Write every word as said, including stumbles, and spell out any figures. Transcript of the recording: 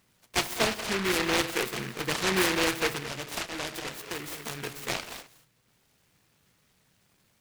Fast Homeomorphism, or the homeomorphism of a topological space is understood.